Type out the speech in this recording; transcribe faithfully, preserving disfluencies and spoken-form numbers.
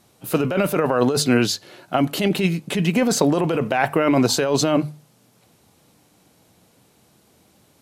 For the benefit of our listeners, um, Kim, could you, could you give us a little bit of background on the Sail Zone?